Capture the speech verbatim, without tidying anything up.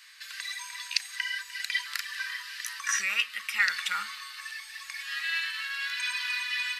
Create a character.